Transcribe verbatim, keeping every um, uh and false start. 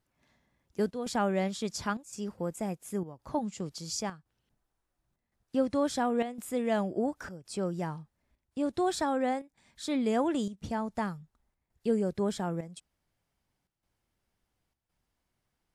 有多少人是长期活在自我控诉之下？有多少人自认无可救药？有多少人是流离飘荡？又有多少人